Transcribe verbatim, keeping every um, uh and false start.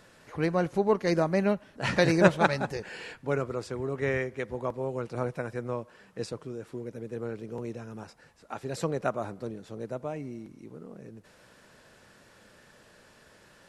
El problema del fútbol que ha ido a menos peligrosamente. Bueno, pero seguro que, que poco a poco con el trabajo que están haciendo esos clubes de fútbol que también tenemos en el Rincón irán a más. Al final son etapas, Antonio, son etapas y, y bueno... En...